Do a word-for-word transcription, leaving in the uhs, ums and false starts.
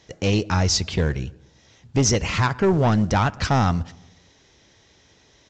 A I security. Visit hacker one dot com